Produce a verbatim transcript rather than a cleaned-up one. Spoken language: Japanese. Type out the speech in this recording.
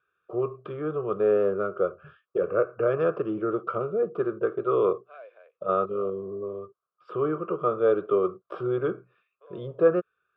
こうっていうのもね、なんか、いや、ら来年あたり色々考えてるんだけど、はいはい。あの、そういうこと考えると、ツール、うん。インターネ